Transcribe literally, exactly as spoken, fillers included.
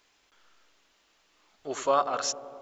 уфа арсенал